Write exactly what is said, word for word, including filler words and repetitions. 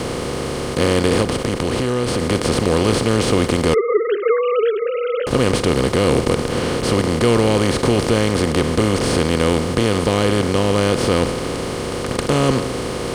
and it helps people hear us and gets us more listeners so we can go. I mean, I'm still going to go, but so we can go to all these cool things and get booths and, you know, be invited and all that. So, um,